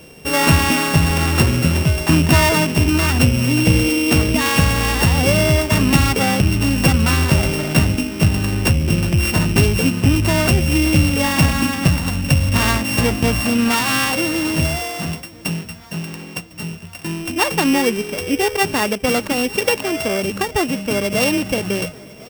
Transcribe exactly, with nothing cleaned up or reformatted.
Nossa música, interpretada pela conhecida cantora e compositora da M P B